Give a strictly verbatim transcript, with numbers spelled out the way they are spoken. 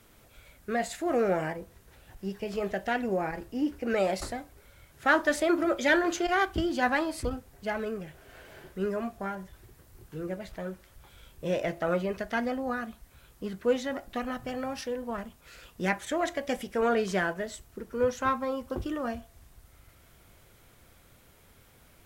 Mas se for um ar e que a gente atalha o ar e que mexa, falta sempre, um, já não chega aqui, já vem assim, já minga. Minga um bocado, minga bastante. É, então a gente atalha o ar e depois torna a perna ao cheiro do ar. E há pessoas que até ficam aleijadas porque não sabem o que aquilo é.